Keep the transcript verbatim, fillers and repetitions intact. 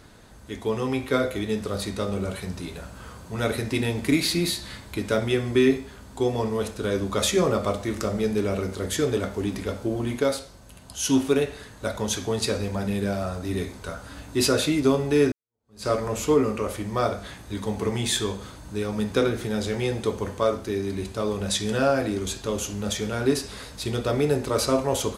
económica que viene transitando la Argentina. Una Argentina en crisis que también ve cómo nuestra educación, a partir también de la retracción de las políticas públicas, sufre las consecuencias de manera directa. Es allí donde debemos pensar no solo en reafirmar el compromiso de aumentar el financiamiento por parte del Estado nacional y de los estados subnacionales, sino también en trazarnos objetivos